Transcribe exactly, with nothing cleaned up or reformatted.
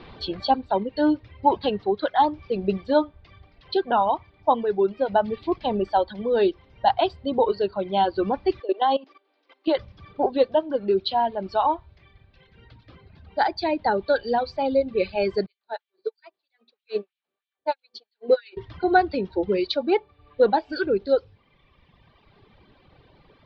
chín trăm sáu mươi tư, ngụ thành phố Thuận An, tỉnh Bình Dương. Trước đó, khoảng mười bốn giờ ba mươi phút ngày mười sáu tháng mười, bà X đi bộ rời khỏi nhà rồi mất tích tới nay. Hiện, vụ việc đang được điều tra làm rõ. Gã trai táo tợn lao xe lên vỉa hè giật điện thoại của du khách khi đang chụp hình. Ngày mười chín tháng mười, Công an thành phố Huế cho biết vừa bắt giữ đối tượng.